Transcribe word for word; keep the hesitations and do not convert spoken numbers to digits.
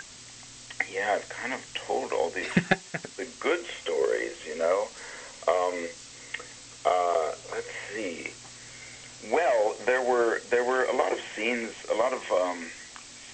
yeah, I've kind of told all these the good stories, you know. Um, uh, let's see. Well, there were there were a lot of scenes, a lot of um,